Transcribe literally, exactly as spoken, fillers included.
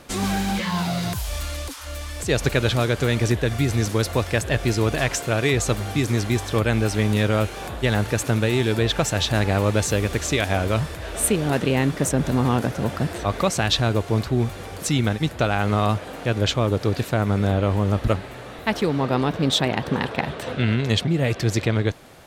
Sziasztok, kedves hallgatóink! Ez itt egy Business Boys Podcast epizód extra rész, a Business Bistro rendezvényéről jelentkeztem be élőbe, és Kaszás Helgával beszélgetek. Szia, Helga! Szia, Adrián! Köszöntöm a hallgatókat! A kaszáshelga pont hu címen mit találna a kedves hallgató, hogyha felmenne erre a honlapra? Hát jó magamat, mint saját márkát. Mm, és mi rejtőzik-e mögött?